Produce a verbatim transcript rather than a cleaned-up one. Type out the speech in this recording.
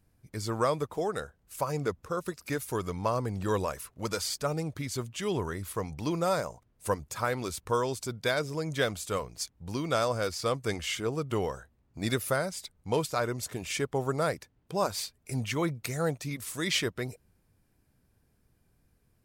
is around the corner. Find the perfect gift for the mom in your life with a stunning piece of jewelry from Blue Nile. From timeless pearls to dazzling gemstones, Blue Nile has something she'll adore. Need it fast? Most items can ship overnight. Plus, enjoy guaranteed free shipping